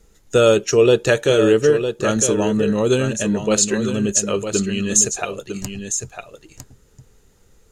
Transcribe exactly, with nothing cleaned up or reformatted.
The Choluteca the River Choluteca runs along River the northern and western northern limits and of, western the limits of the municipality.